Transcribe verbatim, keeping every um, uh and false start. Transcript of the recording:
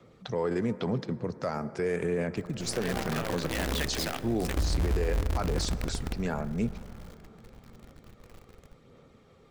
altro elemento molto importante, e anche qui giustamente è una cosa che tu si vede adesso in questi ultimi anni,